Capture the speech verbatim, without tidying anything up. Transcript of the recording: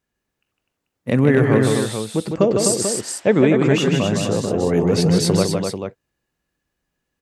And we're your hosts, hosts with the Posts. Every week, Christian finds himself or a listener select. select